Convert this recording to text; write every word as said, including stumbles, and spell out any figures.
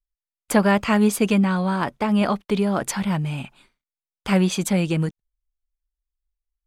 저가 다윗에게 나와 땅에 엎드려 절하매 다윗이 저에게 묻